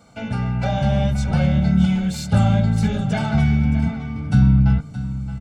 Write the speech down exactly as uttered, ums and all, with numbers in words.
That's when you start to doubt.